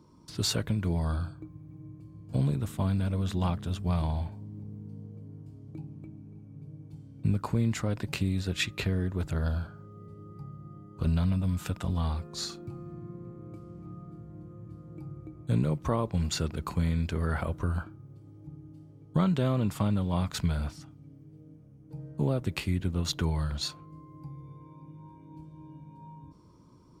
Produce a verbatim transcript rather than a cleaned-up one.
the second door, only to find that it was locked as well. And the Queen tried the keys that she carried with her, but none of them fit the locks. "And no problem," said the Queen to her helper. "Run down and find the locksmith. He'll have the key to those doors."